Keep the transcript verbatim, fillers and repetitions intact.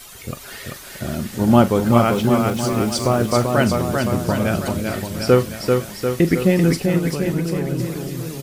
Um, well, my book, my book, my book, inspired by friends, by friends, by friends. So, so, so, it became this, became, became, became.